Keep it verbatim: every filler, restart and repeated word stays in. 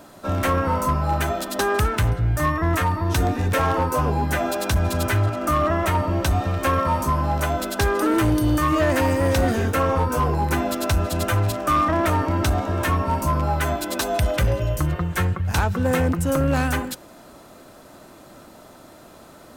I've learned a lot